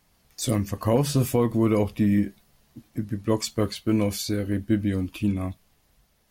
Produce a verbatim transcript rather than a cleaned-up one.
Zu einem Verkaufserfolg wurde auch die Bibi Blocksberg Spin-off-Serie Bibi und Tina.